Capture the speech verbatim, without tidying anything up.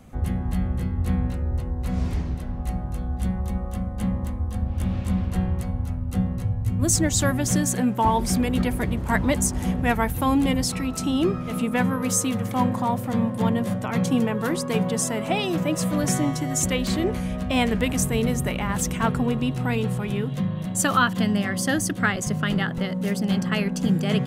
Listener Services involves many different departments. We have our phone ministry team. If you've ever received a phone call from one of our team members, they've just said, hey, thanks for listening to the station. And the biggest thing is they ask, how can we be praying for you? So often they are so surprised to find out that there's an entire team dedicated